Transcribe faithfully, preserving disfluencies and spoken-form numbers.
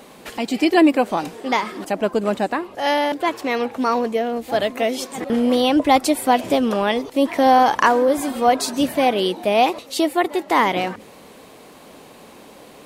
Ai citit la microfon? Da. Ți-a plăcut vocea ta? Îmi place mai mult cum aud eu fără căști. Mie îmi place foarte mult, fiindcă auzi voci diferite și e foarte tare.